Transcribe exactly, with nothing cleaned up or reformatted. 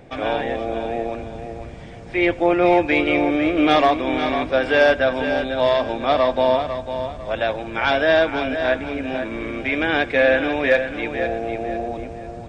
في قلوبهم مرض فزادهم الله مرضا ولهم عذاب أليم بما كانوا يكذبون